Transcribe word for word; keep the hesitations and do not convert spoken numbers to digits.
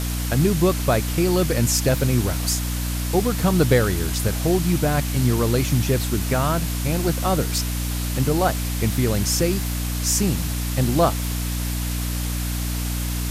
a new book by Caleb and Stephanie Rouse. Overcome the barriers that hold you back in your relationships with God and with others, and delight in feeling safe, seen, and loved.